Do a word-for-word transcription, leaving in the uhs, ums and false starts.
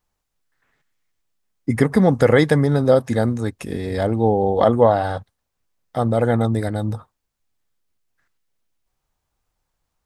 Y creo que Monterrey también le andaba tirando de que algo, algo a, a andar ganando y ganando.